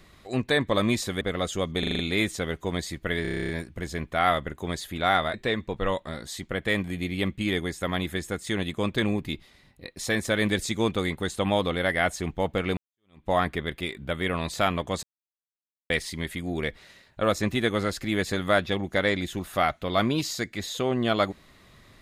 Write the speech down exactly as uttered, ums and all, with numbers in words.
Un tempo la Miss per la sua bellezza, per come si pre- presentava, per come sfilava. Il tempo però eh, si pretende di riempire questa manifestazione di contenuti eh, senza rendersi conto che in questo modo le ragazze, un po' per l'emozione, un po' anche perché davvero non sanno cosa pessime figure. Allora sentite cosa scrive Selvaggia Lucarelli sul Fatto. La Miss che sogna la